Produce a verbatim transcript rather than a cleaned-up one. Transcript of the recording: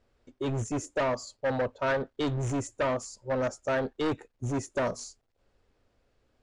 Existence. One more time. Existence. One last time. Existence.